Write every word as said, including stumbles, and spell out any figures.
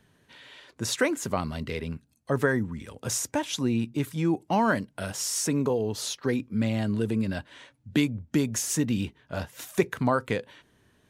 The strengths of online dating are very real, especially if you aren't a single straight man living in a big, big city, a thick market.